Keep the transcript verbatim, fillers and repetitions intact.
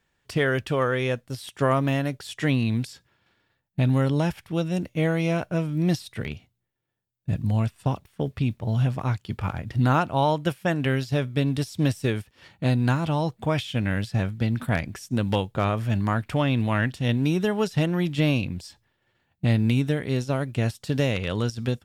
territory at the Strawman extremes, and we're left with an area of mystery that more thoughtful people have occupied. Not all defenders have been dismissive, and not all questioners have been cranks. Nabokov and Mark Twain weren't, and neither was Henry James. And neither is our guest today, Elizabeth